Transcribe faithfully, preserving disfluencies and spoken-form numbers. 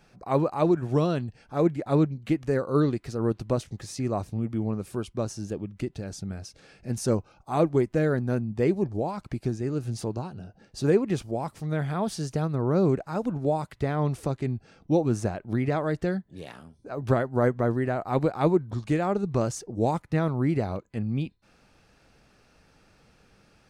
I, w- I would run. I would I would get there early because I rode the bus from Kasilof, and we'd be one of the first buses that would get to S M S. And so I would wait there, and then they would walk because they live in Soldotna. So they would just walk from their houses down the road. I would walk down fucking, what was that, Redoubt right there? Yeah. Right, right by Redoubt. I would I would get out of the bus, walk down Redoubt, and meet